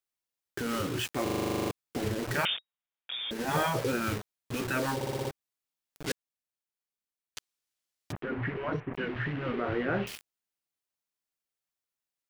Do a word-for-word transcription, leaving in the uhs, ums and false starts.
que je parle pour mon cas, moi, euh, notamment depuis moi, c'est depuis le mariage.